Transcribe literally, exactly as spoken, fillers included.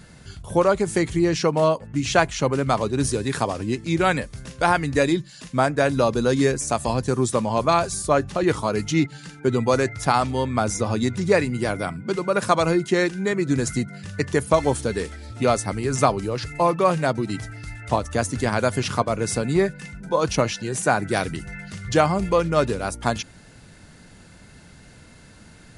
خوراک فکری شما بیشک شامل مقادیر زیادی خبرهای ایرانه. به همین دلیل من در لابلای صفحات روزنامه‌ها و سایت‌های خارجی به دنبال طعم و مزه‌های دیگری می‌گردم، به دنبال خبرهایی که نمی‌دونستید اتفاق افتاده یا از همه زوایاش آگاه نبودید. پادکستی که هدفش خبررسانیه با چاشنی سرگرمی. جهان با نادر از پنج